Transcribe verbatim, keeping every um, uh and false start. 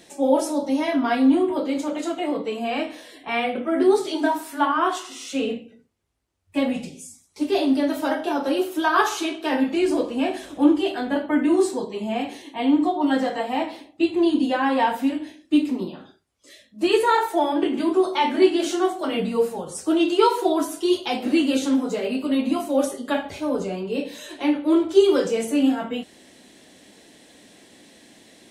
Spores होते हैं, minute होते हैं, छोटे छोटे होते हैं and produced in the flask shape cavities. ठीक है, इनके अंदर फर्क क्या होता है, ये फ्लास्क शेप कैविटीज होती हैं, उनके अंदर प्रोड्यूस होते हैं एंड इनको बोला जाता है पिक्निडिया या फिर पिक्निया। These are formed due to aggregation of conidiophores. Conidiophores की aggregation हो जाएगी, conidiophores इकट्ठे हो जाएंगे एंड उनकी वजह से यहाँ पे